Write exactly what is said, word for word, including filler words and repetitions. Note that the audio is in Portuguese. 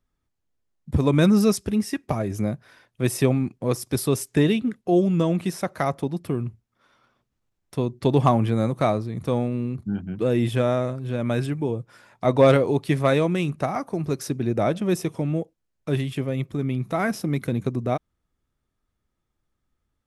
Pelo menos as principais, né? Vai ser um- as pessoas terem ou não que sacar todo turno. To- todo round, né, no caso. Então, Uhum. aí já, já é mais de boa. Agora, o que vai aumentar a complexibilidade vai ser como a gente vai implementar essa mecânica do dado